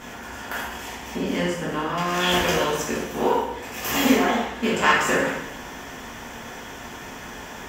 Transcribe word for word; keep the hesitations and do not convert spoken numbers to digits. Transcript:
He is the naughty little scoop. Whoa. Anyway, he attacks her.